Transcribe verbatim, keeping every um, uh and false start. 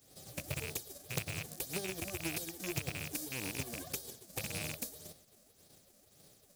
Very, very, very even.